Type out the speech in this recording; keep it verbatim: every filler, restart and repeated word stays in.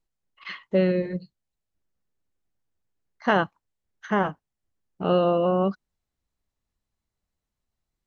เออค่ะค่ะเออ